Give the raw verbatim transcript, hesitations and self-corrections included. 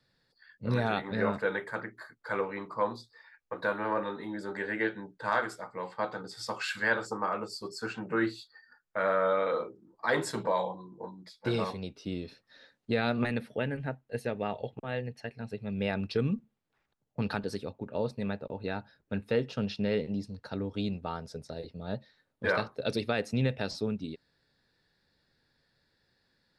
damit du Ja, irgendwie auf ja. deine Kat- Kalorien kommst. Und dann, wenn man dann irgendwie so einen geregelten Tagesablauf hat, dann ist es auch schwer, das immer alles so zwischendurch äh, einzubauen. Und ja, Definitiv. Ja, meine Freundin hat es ja war auch mal eine Zeit lang, sag ich mal, mehr im Gym und kannte sich auch gut aus. Und die meinte auch, ja, man fällt schon schnell in diesen Kalorienwahnsinn, sag ich mal. Und ich ja, dachte, also ich war jetzt nie eine Person, die